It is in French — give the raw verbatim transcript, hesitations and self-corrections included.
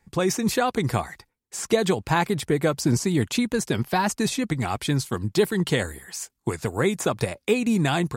place in shopping cart. Schedule package pickups and see your cheapest and fastest shipping options from different carriers. With rates up to eighty-nine